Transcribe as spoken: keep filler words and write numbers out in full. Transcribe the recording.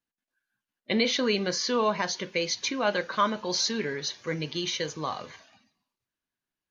Initially, Masuo has to face two other comical suitors for Nagisha's love.